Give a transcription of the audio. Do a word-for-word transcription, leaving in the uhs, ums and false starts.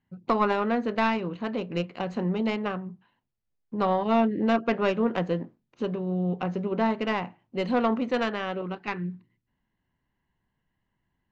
โตแล้วน่าจะได้อยู่ ถ้าเด็กเล็ก อา ฉันไม่แนะนำ น้องก็น่าเป็นวัยรุ่น อาจจะ จะดู อาจจะดูได้ก็ได้ เดี๋ยวเธอลองพิจารณาดูแล้วกัน